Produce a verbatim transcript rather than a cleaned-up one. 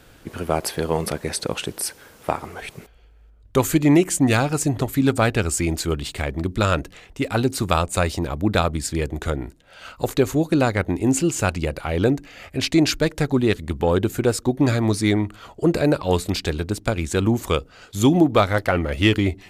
die Privatsphäre unserer Gäste auch stets wahren möchten. Doch für die nächsten Jahre sind noch viele weitere Sehenswürdigkeiten geplant, die alle zu Wahrzeichen Abu Dhabis werden können. Auf der vorgelagerten Insel Saadiyat Island entstehen spektakuläre Gebäude für das Guggenheim Museum und eine Außenstelle des Pariser Louvre, so Mubarak al-Mahiri,